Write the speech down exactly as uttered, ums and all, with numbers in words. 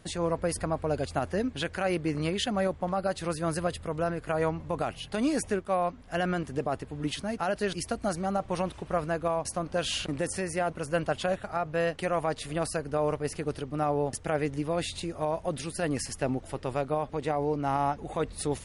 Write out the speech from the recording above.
Unia Europejska ma polegać na tym, że kraje biedniejsze mają pomagać rozwiązywać problemy krajom bogatszym. To nie jest tylko element debaty publicznej, ale to jest istotna zmiana porządku prawnego, stąd też decyzja prezydenta Czech, aby kierować wniosek do Europejskiego Trybunału Sprawiedliwości o odrzucenie systemu kwotowego podziału na uchodźców